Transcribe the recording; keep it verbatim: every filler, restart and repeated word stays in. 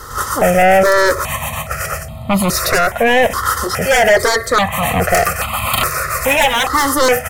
And then, is this chocolate? Yeah, that's dark chocolate. Okay. We have all kinds of